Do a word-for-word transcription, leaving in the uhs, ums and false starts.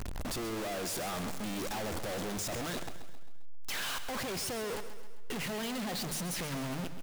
to was um, the Alec Baldwin settlement. Okay, so Helena Hutchinson's family